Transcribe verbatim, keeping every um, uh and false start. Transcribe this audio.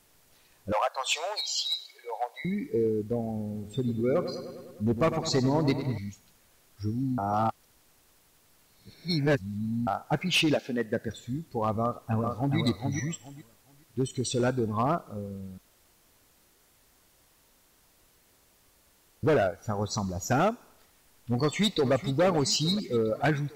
Alors attention, ici, le rendu euh, dans SolidWorks n'est pas forcément des plus justes. Je vous il va afficher la fenêtre d'aperçu pour avoir un rendu des plus justes de ce que cela donnera. Euh... Voilà, ça ressemble à ça. Donc ensuite, on va pouvoir aussi euh, ajouter